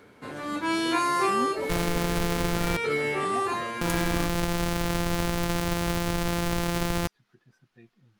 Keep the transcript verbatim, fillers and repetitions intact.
To participate in